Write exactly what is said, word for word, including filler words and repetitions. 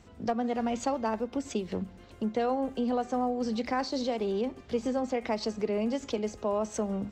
da maneira mais saudável possível. Então, em relação ao uso de caixas de areia, precisam ser caixas grandes, que eles possam